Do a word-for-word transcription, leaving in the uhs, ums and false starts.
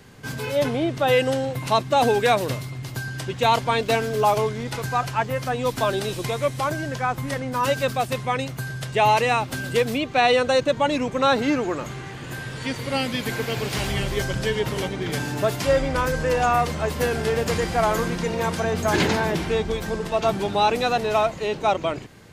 ਇਹ ਮੀਂਹ ਪਏ ਨੂੰ ਹਫ਼ਤਾ ਹੋ ਗਿਆ ਹੁਣ ਵੀ ਚਾਰ ਪੰਜ ਦਿਨ ਲਾ ਲਓ ਵੀ, ਪਰ ਅਜੇ ਤਾਈਂ ਉਹ ਪਾਣੀ ਨਹੀਂ ਸੁੱਕਿਆ ਕਿਉਂਕਿ ਪਾਣੀ ਦੀ ਨਿਕਾਸੀ ਹੈ ਨਹੀਂ, ਨਾ ਹੀ ਕਿਸੇ ਪਾਸੇ ਪਾਣੀ ਜਾ ਰਿਹਾ। ਜੇ ਮੀਂਹ ਪੈ ਜਾਂਦਾ ਇੱਥੇ ਪਾਣੀ ਰੁਕਣਾ ਹੀ ਰੁਕਣਾ। किस तरह की दिक्कत परेशानी आती है? बच्चे भी इतों लंघते हैं, बच्चे भी लंघते आ इतने नेड़े तेड़े घरों भी कितनी परेशानियां इतने कोई थोड़ा पता बीमारियां का निरा एक घर बन